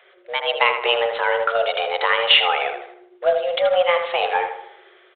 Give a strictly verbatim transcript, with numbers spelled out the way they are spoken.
Many back payments are included in it, I assure you. Will you do me that favor?